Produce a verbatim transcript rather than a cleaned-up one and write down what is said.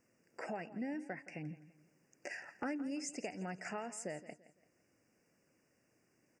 Quite nerve-wracking. I'm used to getting my car serviced.